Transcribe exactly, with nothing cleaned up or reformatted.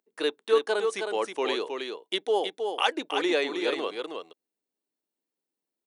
Crypto currency portfolio ഇപ്പോ അടിപൊളിയായി ഉയർന്നു വന്നു.